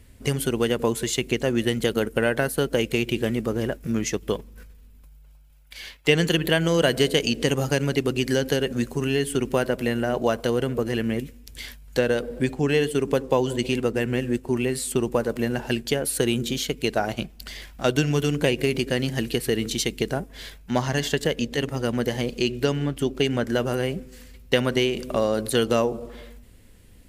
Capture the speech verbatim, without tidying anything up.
मध्यम स्वरूपाच्या पावसाची शक्यता विजांच्या कडकडाटासह काही काही ठिकाणी बघायला मिळू शकतो। त्यानंतर मित्रांनो, राज्याच्या इतर भागांमध्ये बघितलं तर विखुरलेल्या स्वरूपात आपल्याला वातावरण बघायला मिळेल। तर विखुरलेल्या स्वरूपात पाऊस देखील बघायला मिळेल। विखुरलेल्या स्वरूपात आपल्याला हलक्या सरींची शक्यता आहे। अधूनमधून काही काही ठिकाणी हलक्या सरींची शक्यता महाराष्ट्राच्या इतर भागामध्ये आहे। एकदम जो काही मधला भाग आहे त्यामध्ये जळगाव,